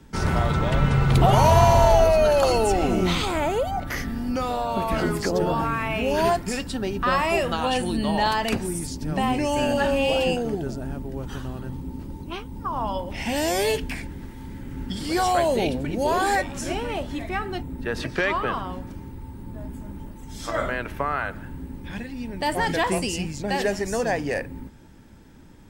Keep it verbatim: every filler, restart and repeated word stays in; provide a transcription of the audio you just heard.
Oh! Hank? No. What's going on? What? Give it to me, but I was not expecting no. Hank. Doesn't have a weapon on him. How? Hank? Yo, what? Yeah, he found the Jesse the Pinkman. Hard man to find. How did he even That's find not Jesse. No, he doesn't know that yet.